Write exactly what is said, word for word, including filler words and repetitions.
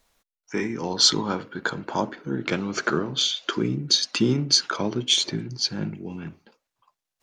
They also have become popular again with girls, tweens, teens, college students, and women.